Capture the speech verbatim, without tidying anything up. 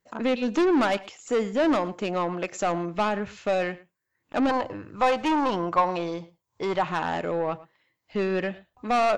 Vill du, Mike, säga någonting om liksom varför, ja men vad är din ingång i, i det här och hur, vad,